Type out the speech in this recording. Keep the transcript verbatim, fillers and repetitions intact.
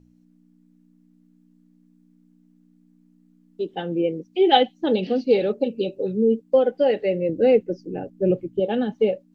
Y también, sí, a veces también considero que el tiempo es muy corto dependiendo de, pues, la- de lo que quieran hacer.